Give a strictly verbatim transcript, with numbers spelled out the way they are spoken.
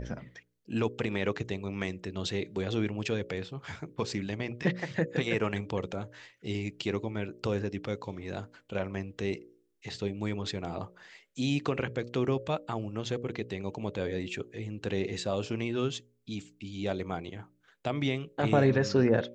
Interesante. Lo primero que tengo en mente, no sé, voy a subir mucho de peso, posiblemente, pero no importa. Eh, quiero comer todo ese tipo de comida. Realmente estoy muy emocionado. Y con respecto a Europa, aún no sé porque tengo, como te había dicho, entre Estados Unidos y, y Alemania. También Ah, para ir a en... estudiar.